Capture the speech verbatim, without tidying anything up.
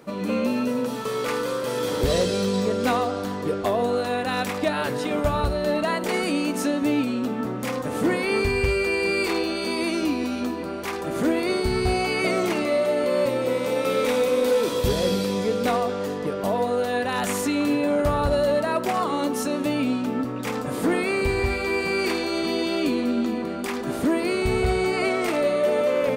Ready or not, you're all that I've got. You're all that I need to be free, free. Ready or not, you're all that I see. You're all that I want to be free, free.